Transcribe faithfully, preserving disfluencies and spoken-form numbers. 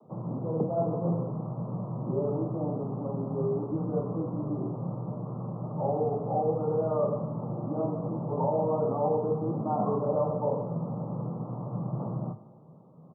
Yeah, we can't just play together. We give that fifty years. All, all of their young people, all of it, all this is not really helpful.